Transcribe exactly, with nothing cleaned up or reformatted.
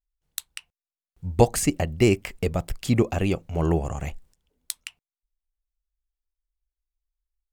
Boksi adek e bath kido ariyo moluorore.